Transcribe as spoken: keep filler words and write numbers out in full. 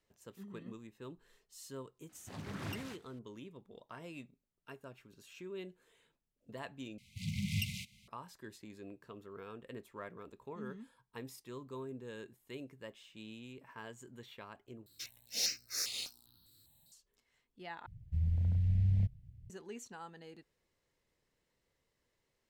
subsequent mm-hmm. movie film. So it's really unbelievable. I I thought she was a shoo-in. That being Oscar season comes around and it's right around the corner, mm-hmm. I'm still going to think that she has the shot in. Yeah. She's at least nominated.